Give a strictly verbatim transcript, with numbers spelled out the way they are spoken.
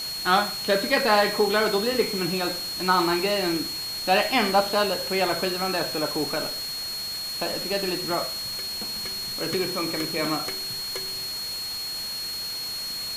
Ja, jag tycker att det här är coolare och då blir det liksom en helt en annan grej. Det här är enda stället på hela skivan där jag spelar korskälla. Jag tycker att det är lite bra. Och jag tycker det funkar med temat.